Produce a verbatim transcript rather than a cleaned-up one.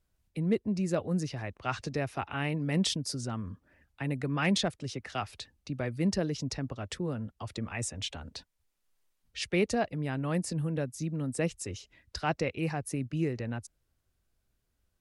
Inmitten dieser Unsicherheit brachte der Verein Menschen zusammen, eine gemeinschaftliche Kraft, die bei winterlichen Temperaturen auf dem Eis entstand. Später, im Jahr neunzehnhundertsiebenundsechzig, trat der E H C Biel der Nation